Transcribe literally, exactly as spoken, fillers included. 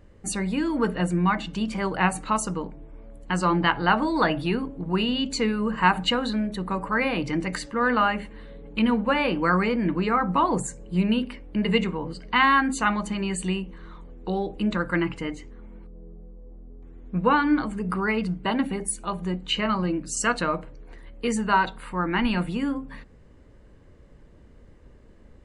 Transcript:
answer you with as much detail as possible. As on that level, like you, we too have chosen to co-create and explore life in a way wherein we are both unique individuals and simultaneously all interconnected. One of the great benefits of the channeling setup is that for many of you,